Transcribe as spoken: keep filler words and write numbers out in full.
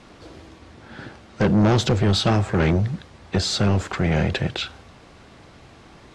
that most of your suffering is self-created.